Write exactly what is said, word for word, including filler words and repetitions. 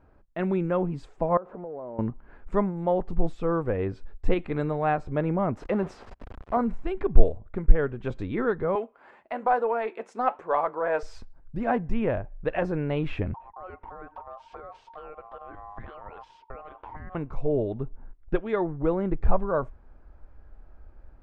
And we know he's far from alone from multiple surveys taken in the last many months. And it's unthinkable compared to just a year ago. And by the way, it's not progress. The idea that as a nation, and cold, that we are willing to cover our